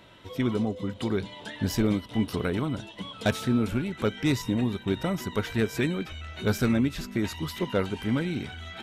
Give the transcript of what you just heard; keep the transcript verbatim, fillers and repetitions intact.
Коллективы домов культуры населенных пунктов района, а члены жюри под песни, музыку и танцы пошли оценивать гастрономическое искусство каждой примарии.